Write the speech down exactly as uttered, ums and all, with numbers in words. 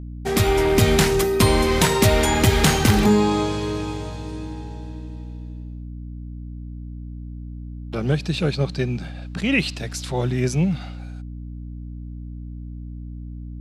Dann möchte ich euch noch den Predigttext vorlesen.